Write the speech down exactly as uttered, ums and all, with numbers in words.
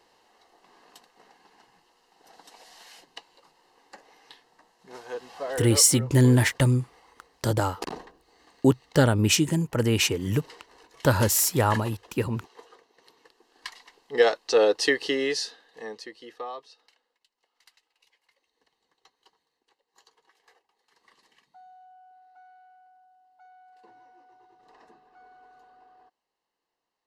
यदि सिग्नल् नष्टं तदा उत्तरमिशिगन्प्रदेशे लुप्तः स्याम इत्यहं। Got uh, two keys and two key fobs.